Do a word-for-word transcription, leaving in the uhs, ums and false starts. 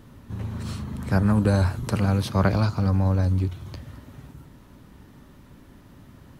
karena udah terlalu sore lah kalau mau lanjut.